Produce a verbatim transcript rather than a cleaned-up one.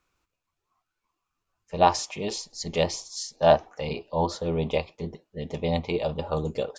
Philastrius suggests that they also rejected the divinity of the Holy Ghost.